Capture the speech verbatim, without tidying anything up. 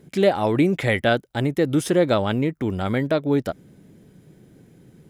इतले आवडीन खेळटात आनी ते दुसऱ्या गांवांनी टुर्नामेंटाक वयता.